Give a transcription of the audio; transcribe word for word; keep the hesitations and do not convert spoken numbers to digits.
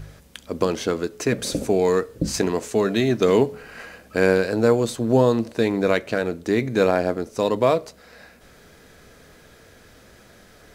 a bunch of uh, tips for Cinema four D though, uh, and there was one thing that I kind of dig that I haven't thought about.